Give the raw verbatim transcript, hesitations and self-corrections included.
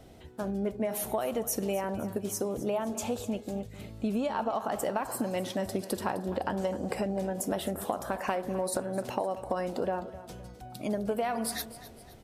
ähm, mit mehr Freude zu lernen und wirklich so Lerntechniken, die wir aber auch als erwachsene Menschen natürlich total gut anwenden können, wenn man zum Beispiel einen Vortrag halten muss oder eine PowerPoint oder in einem Bewerbungsgespräch